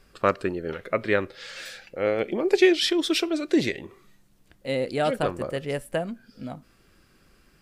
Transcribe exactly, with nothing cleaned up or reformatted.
otwarty, nie wiem jak Adrian. I mam nadzieję, że się usłyszymy za tydzień. Ja otwarty też jestem. No.